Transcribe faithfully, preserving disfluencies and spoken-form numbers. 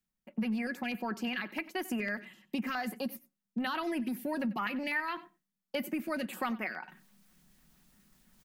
the year twenty fourteen. I picked this year because it's not only before the Biden era, it's before the Trump era.